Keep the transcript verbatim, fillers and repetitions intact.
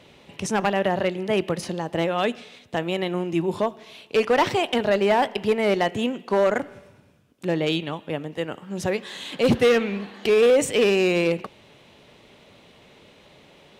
que es una palabra re linda y por eso la traigo hoy, también en un dibujo. El coraje en realidad viene del latín cor, lo leí, ¿no? Obviamente no, no sabía, este, que es... Eh,